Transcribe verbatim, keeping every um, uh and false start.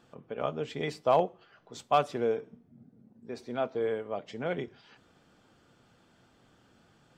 perioadă și ei stau cu spațiile destinate vaccinării